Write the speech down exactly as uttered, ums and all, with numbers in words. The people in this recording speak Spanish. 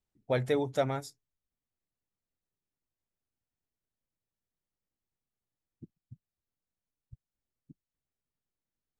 ¿Cuál te gusta más?